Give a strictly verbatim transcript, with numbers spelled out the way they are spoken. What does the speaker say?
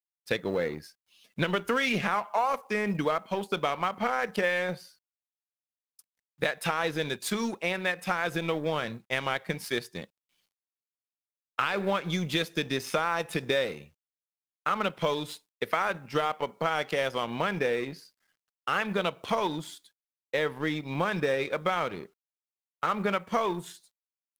takeaways. Number three, how often do I post about my podcast? That ties into two and that ties into one. Am I consistent? I want you just to decide today. I'm going to post, if I drop a podcast on Mondays, I'm going to post every Monday about it. I'm going to post